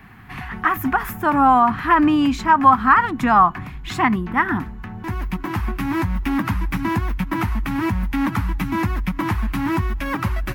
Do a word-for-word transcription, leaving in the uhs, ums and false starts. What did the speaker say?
از بس تو را همیشه و هر جا شنیدم.